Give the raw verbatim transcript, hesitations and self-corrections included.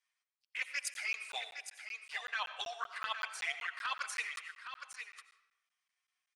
If it's painful, if it's painful, you're now overcompensating. You're compensating. You're compensating.